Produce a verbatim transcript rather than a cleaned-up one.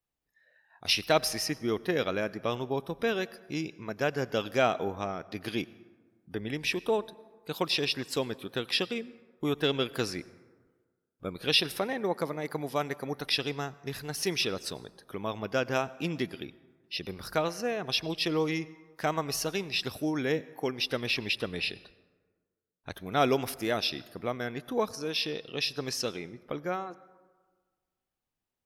השיטה הבסיסית ביותר, עליה דיברנו באותו פרק, היא מדד הדרגה או הדגרי. במילים פשוטות, ככל שיש לצומת יותר קשרים, הוא יותר מרכזי. במקרה שלפנינו, הכוונה היא כמובן לכמות הקשרים הנכנסים של הצומת, כלומר מדד האינדגרי, שבמחקר זה המשמעות שלו היא כמה מסרים נשלחו לכל משתמש ומשתמשת. התמונה הלא מפתיעה שהתקבלה מהניתוח זה שרשת המסרים התפלגה